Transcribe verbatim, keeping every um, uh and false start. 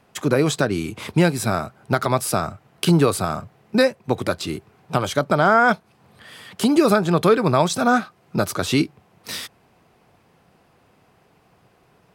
宿題をしたり、宮城さん、中松さん、金城さんで僕たち楽しかったな。金城さん家のトイレも直したな。懐かしい。